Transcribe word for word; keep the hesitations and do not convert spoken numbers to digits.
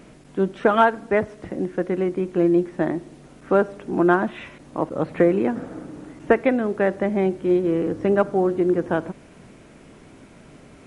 जो चार best infertility clinics हैं, फर्स्ट मोनाश ऑफ ऑस्ट्रेलिया, सेकंड हम कहते हैं कि सिंगापुर जिनके साथ